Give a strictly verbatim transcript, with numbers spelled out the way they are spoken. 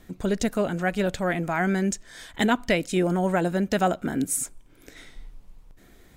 political and regulatory environment, and update you on all relevant developments.